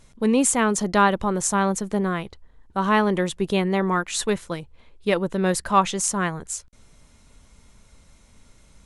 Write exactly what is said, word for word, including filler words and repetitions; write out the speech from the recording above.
When these sounds had died upon the silence of the night, the Highlanders began their march swiftly, yet with the most cautious silence.